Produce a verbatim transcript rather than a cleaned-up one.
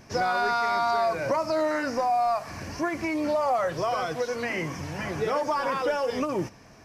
No, we can't say that. Brothers are freaking large. large. That's what it means. It means yeah, nobody felt loose.